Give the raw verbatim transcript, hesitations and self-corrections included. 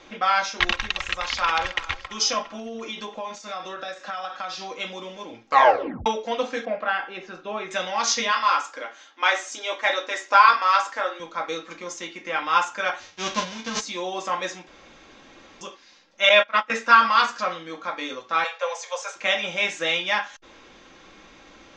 embaixo o que vocês acharam do shampoo e do condicionador da escala Caju e Murumuru. Eu, quando eu fui comprar esses dois, eu não achei a máscara, mas sim eu quero testar a máscara no meu cabelo, porque eu sei que tem a máscara. Eu tô muito ansioso ao mesmo tempo é, pra testar a máscara no meu cabelo, tá? Então se vocês querem resenha,